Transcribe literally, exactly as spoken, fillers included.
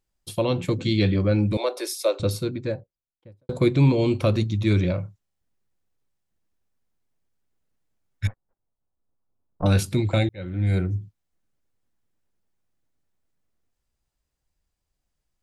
falan çok iyi geliyor. Ben domates salçası bir de koydum mu onun tadı gidiyor ya. Alıştım kanka bilmiyorum.